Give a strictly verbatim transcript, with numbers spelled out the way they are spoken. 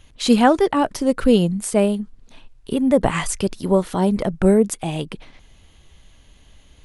She held it out to the queen, saying, "In the basket you will find a bird's egg.